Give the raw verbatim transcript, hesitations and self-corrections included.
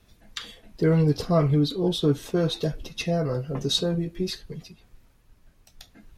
During the time he was also first deputy chairman of the Soviet Peace Committee.